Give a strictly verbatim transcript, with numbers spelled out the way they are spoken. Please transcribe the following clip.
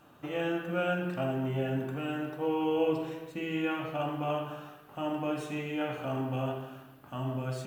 Yen kwen kan yen kwen kos, siya hamba, hamba siya hamba, hamba siya.